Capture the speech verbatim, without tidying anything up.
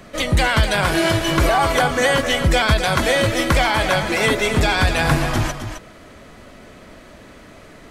In Ghana, love you made in Ghana, made in Ghana, made in Ghana.